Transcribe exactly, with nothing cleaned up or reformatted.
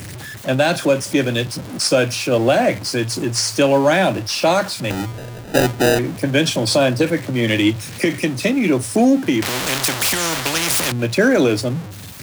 And that's what's given it such uh, legs. It's it's still around. It shocks me that the conventional scientific community could continue to fool people into pure belief in materialism